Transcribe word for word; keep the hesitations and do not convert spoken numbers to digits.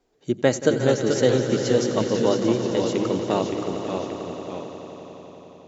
He pestered her to send him pictures of her body, and she complied.